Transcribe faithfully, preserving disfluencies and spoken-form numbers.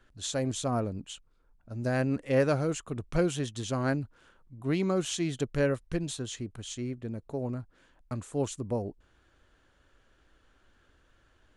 the same silence. And then, ere the host could oppose his design, Grimaud seized a pair of pincers he perceived in a corner and forced the bolt.